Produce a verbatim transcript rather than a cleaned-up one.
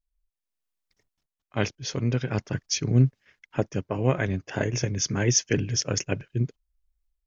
Als besondere Attraktion hat der Bauer einen Teil seines Maisfeldes als Labyrinth.